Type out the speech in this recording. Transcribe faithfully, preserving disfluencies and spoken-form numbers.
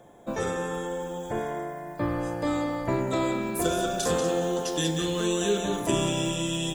Vertraut den neuen Weg.